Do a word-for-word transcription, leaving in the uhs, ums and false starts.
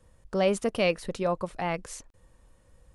Glaze the cakes with yolk of eggs.